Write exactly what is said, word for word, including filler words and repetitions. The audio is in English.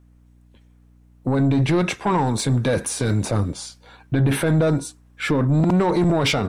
When the judge pronounced him death sentence, the defendants showed no emotion